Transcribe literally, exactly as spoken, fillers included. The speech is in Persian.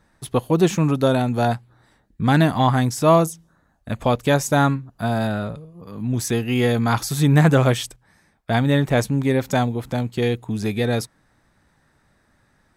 به خودشون رو دارن و من آهنگساز پادکستم موسیقی مخصوصی نداشت و همین دلیل تصمیم گرفتم گفتم که کوزه‌گر از